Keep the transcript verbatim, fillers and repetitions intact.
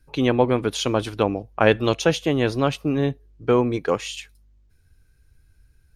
nie mogłem wytrzymać w domu, a jednocześnie nieznośny był mi gość.